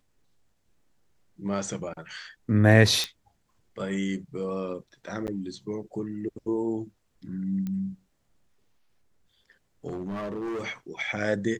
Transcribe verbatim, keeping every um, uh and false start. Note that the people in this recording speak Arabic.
ما سبانخ. ماشي. طيب آه، بتتعمل الأسبوع كله. مم، وما روح وحادق.